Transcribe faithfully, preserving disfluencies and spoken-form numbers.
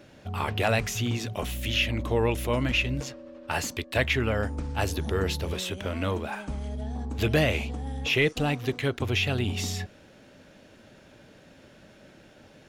Are galaxies of fish and coral formations as spectacular as the burst of a supernova? The bay, shaped like the cup of a chalice,